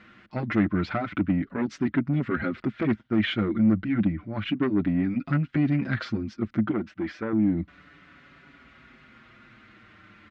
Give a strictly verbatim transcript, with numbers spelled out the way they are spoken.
All drapers have to be, or else they could never have the faith they show in the beauty, washability, and unfading excellence of the goods they sell you.